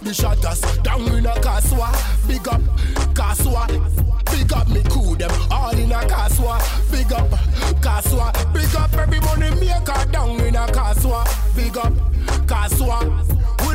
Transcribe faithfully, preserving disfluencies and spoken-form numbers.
The shot us down in a Kaswa. Big up Kaswa. Big up me crew them all in a Kaswa. Big up Kaswa. Big up every money maker down in a Kaswa. Big up Kaswa.